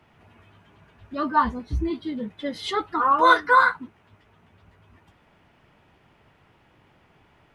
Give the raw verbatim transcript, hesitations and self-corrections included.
Yo, guys, I just need you to just shut the fuck up.